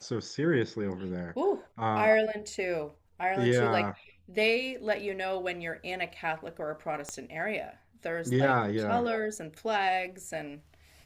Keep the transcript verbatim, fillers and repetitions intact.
so seriously over there. Ooh, Uh, Ireland too. Ireland too. Like yeah, they let you know when you're in a Catholic or a Protestant area. There's like yeah, yeah. colors and flags and